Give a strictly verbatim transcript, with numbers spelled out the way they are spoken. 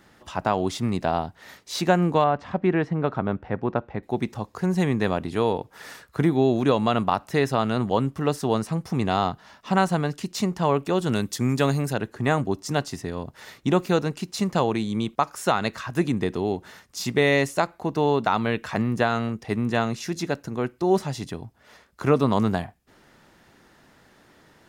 받아오십니다. 시간과 차비를 생각하면 배보다 배꼽이 더 큰 셈인데 말이죠. 그리고 우리 엄마는 마트에서 하는 원 플러스 원 상품이나 하나 사면 키친타월 껴주는 증정 행사를 그냥 못 지나치세요. 이렇게 얻은 키친타월이 이미 박스 안에 가득인데도 집에 쌓고도 남을 간장, 된장, 휴지 같은 걸 또 사시죠. 그러던 어느 날